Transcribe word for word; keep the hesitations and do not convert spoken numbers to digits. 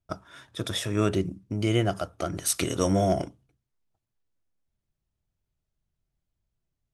あ、ちょっと所用で出れなかったんですけれども、